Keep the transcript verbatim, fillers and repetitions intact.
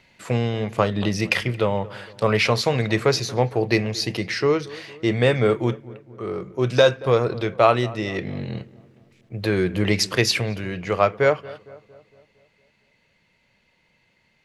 Font enfin, ils les écrivent dans dans les chansons, donc des fois, c'est souvent pour dénoncer quelque chose et même, heu, au heu, au-delà de pa de parler des, mmh, de de l'expression du du rappeur